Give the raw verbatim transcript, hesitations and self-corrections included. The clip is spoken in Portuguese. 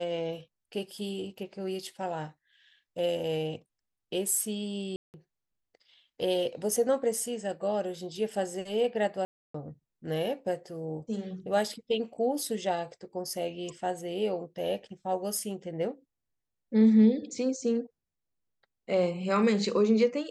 é, que que, que que eu ia te falar? É, esse, é, você não precisa agora, hoje em dia, fazer graduação, né? Para tu, eu Sim. acho que tem curso já que tu consegue fazer, ou um técnico, algo assim, entendeu? Uhum, sim, sim. É, realmente, hoje em dia tem,